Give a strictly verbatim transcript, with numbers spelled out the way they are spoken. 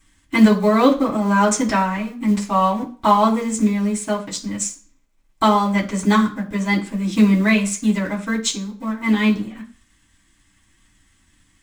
and the world will allow to die and fall all that is merely selfishness, all that does not represent for the human race either a virtue or an idea.